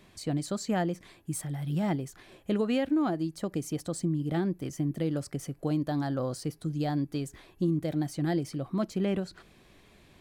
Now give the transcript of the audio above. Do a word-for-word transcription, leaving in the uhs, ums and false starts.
sociales y salariales. El gobierno ha dicho que si estos inmigrantes, entre los que se cuentan a los estudiantes internacionales y los mochileros,